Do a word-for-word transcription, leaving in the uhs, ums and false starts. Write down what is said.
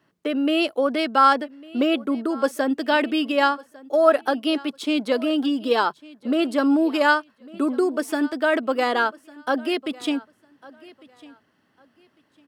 ते में ओह्दे बाद में डुड्डू बसंतगढ़ बी गेआ होर अग्गें पिच्छें जगहें गी गेआ में जम्मू गेआ डुड्डू बसंतगढ़ बगैरा अग्गें पिच्छें